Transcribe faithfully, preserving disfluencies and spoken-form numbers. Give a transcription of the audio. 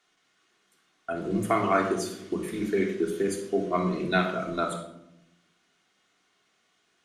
Ein umfangreiches und vielfältiges Festprogramm erinnerte an das